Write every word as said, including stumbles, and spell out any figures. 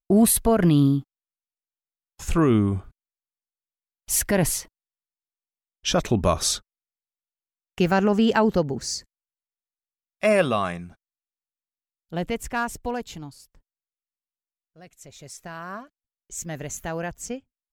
Úsporný. Through. Skrz. Shuttle bus. Kyvadlový autobus. Airline. Letecká společnost. Lekce šestá. Jsme v restauraci.